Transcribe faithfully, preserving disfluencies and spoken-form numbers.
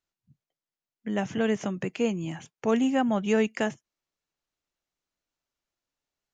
Las flores son pequeñas, polígamo-dioicas,